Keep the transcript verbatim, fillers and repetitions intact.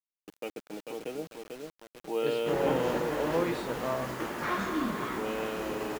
وكده و